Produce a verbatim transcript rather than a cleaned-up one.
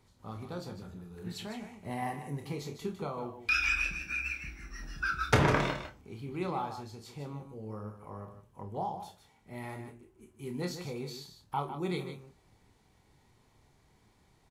Well, he does have nothing to lose. That's right. And in the case of Tuco, he realizes it's him or, or, or Walt. And in this case, outwitting